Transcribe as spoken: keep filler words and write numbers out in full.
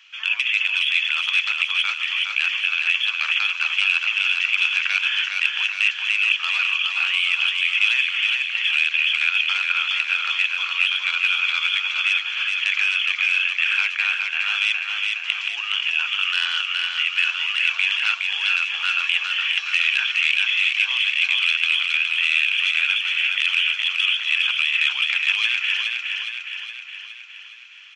tres mil seiscientos seis en la zona de Pánticos Altos, la cinta treinta y ocho en Barzal, también la cinta treinta y cinco cerca de Puente de los Navarros. Hay restricciones sobre restricciones para transitar también por numerosas carreteras de la red secundaria cerca de las localidades de Jaca, La Nave, en Bun, en la zona de Verdún, en Bielsa o en la zona también de las que insistimos en que sobre todo los cadenas en nuestros puntos en esa provincia de Huelva, en Teruel.